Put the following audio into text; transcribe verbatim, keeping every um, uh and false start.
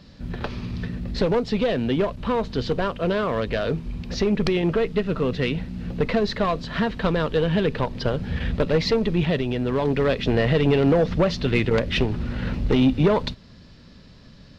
So once again, the yacht passed us about an hour ago, seemed to be in great difficulty. The Coast Guards have come out in a helicopter, but they seem to be heading in the wrong direction. They're heading in a northwesterly direction. The yacht